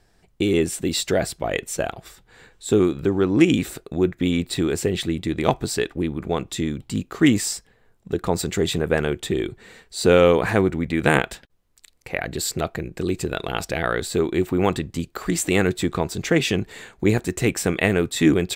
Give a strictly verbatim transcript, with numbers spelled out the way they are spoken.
is the stress by itself. So the relief would be to essentially do the opposite. We would want to decrease the concentration of N O two. So how would we do that? Okay, I just snuck and deleted that last arrow. So if we want to decrease the N O two concentration, we have to take some N O two and